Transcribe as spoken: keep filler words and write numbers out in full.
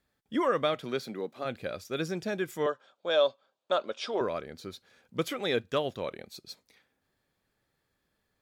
You are about to listen to a podcast that is intended for, well, not mature audiences, but certainly adult audiences.